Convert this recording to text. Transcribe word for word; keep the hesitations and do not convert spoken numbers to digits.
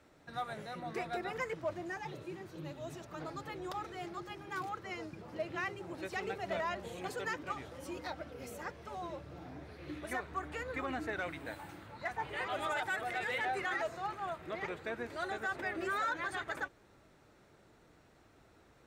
No vendemos, que, no que vengan y por de nada les tiren sus negocios cuando no traen orden, no traen una orden legal, ni judicial, ni federal. Es un acto, sí, exacto. O sea, ¿por qué no? ¿Qué van a hacer ahorita? Ya están tirando, no, no, están, están, están tirando todo. No, pero ustedes... No nos dan permiso. No,